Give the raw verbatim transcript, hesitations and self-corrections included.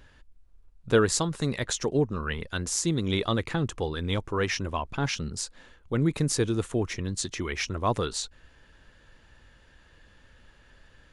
There is something extraordinary and seemingly unaccountable in the operation of our passions when we consider the fortune and situation of others.